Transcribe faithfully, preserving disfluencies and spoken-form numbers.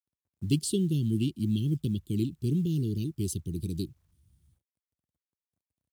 டிக்சொங்கா மொழி இம்மாவட்ட மக்களில் பெரும்பாலோரால் பேசப்படுகிறது.